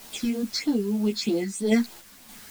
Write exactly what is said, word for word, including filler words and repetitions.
Q two, which is uh,